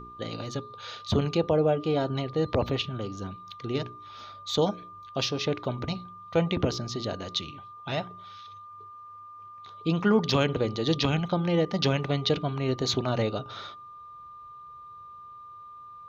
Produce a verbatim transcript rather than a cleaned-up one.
रहेगा। ये सब सुन के पढ़ पढ़ के याद नहीं रहते, प्रोफेशनल एग्जाम। क्लियर। सो एसोसिएट कंपनी ट्वेंटी परसेंट से ज़्यादा चाहिए। आया। इंक्लूड जॉइंट वेंचर, जो जॉइंट कंपनी रहते हैं, जॉइंट वेंचर कंपनी रहते हैं, सुना रहेगा।